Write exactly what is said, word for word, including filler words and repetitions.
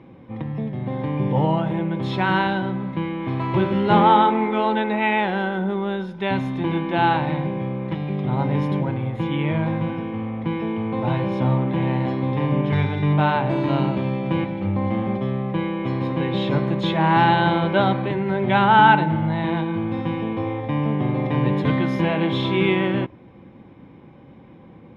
Bore him a child with long golden hair, who was destined to die on his twentieth year, by his own hand and driven by love. So they shut the child up in the garden there, and they took a set of shears